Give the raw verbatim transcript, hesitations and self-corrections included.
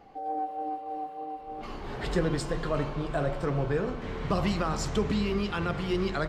Chtěli byste kvalitní elektromobil? Baví vás dobíjení a nabíjení elektromobilu?